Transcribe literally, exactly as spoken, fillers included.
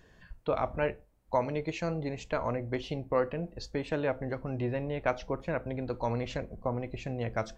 তো আপনার কমিউনিকেশন জিনিসটা অনেক বেশি ইম্পর্টেন্ট, স্পেশালি আপনি যখন ডিজাইন নিয়ে কাজ করছেন আপনি কিন্তু কমিউনিকেশন কমিউনিকেশন নিয়ে কাজ